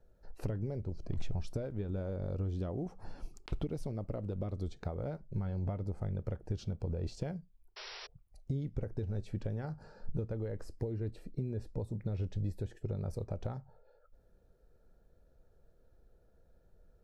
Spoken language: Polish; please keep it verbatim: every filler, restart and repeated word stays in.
fragmentów w tej książce, wiele rozdziałów, które są naprawdę bardzo ciekawe, mają bardzo fajne, praktyczne podejście i praktyczne ćwiczenia do tego, jak spojrzeć w inny sposób na rzeczywistość, która nas otacza.